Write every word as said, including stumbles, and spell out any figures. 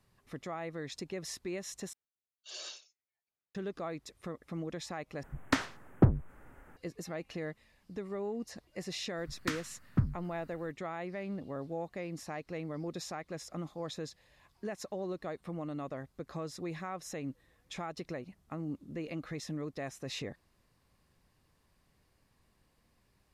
for drivers to give space to to look out for, for motorcyclists is, is very clear. The road is a shared space, and whether we're driving, we're walking, cycling, we're motorcyclists on horses, let's all look out for one another, because we have seen, tragically, um, the increase in road deaths this year.